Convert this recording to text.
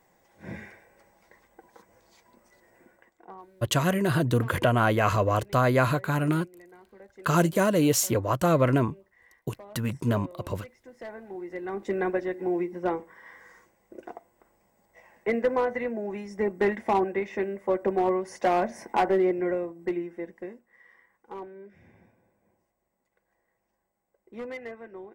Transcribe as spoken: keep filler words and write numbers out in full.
अचारिणः दुर्घटनायाः वार्तायाः कारणात् कार्यालयस्य वातावरणम् उद्विग्नम् अभवत्।